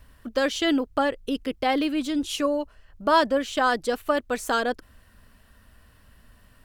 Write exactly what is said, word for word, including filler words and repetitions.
दूरदर्शन उप्पर इक television show, ब्हादर शाह जफर प्रसारत